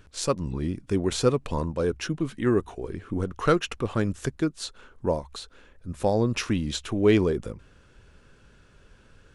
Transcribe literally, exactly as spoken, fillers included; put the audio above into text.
Suddenly they were set upon by a troop of Iroquois who had crouched behind thickets, rocks, and fallen trees to waylay them.